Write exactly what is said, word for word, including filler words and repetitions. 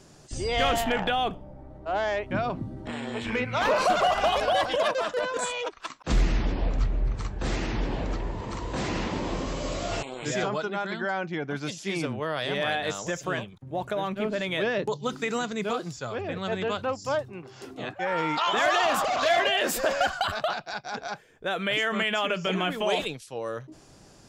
Yeah. Go, Snoop Dogg. All right, go. Push me. Oh! There's yeah, something on the ground here. There's a steam. Where I am yeah, right now. It's different. Steam? Walk along, there's keep no hitting switch. it. Well, look, they don't have any no buttons, though. They don't have any there's buttons. There's no buttons. Yeah. Okay. Oh! There it is! There it is! That may or may not have been my fault. What are we waiting for?